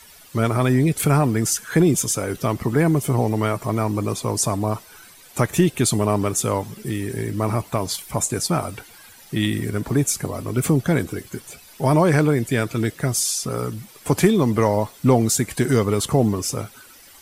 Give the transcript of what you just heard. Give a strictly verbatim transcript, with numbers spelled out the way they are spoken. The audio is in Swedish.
Men han är ju inget förhandlingsgeni så att säga, utan problemet för honom är att han använder sig av samma taktiker som man använder sig av i, i Manhattans fastighetsvärld, i den politiska världen, och det funkar inte riktigt. Och han har ju heller inte egentligen lyckats eh, få till någon bra långsiktig överenskommelse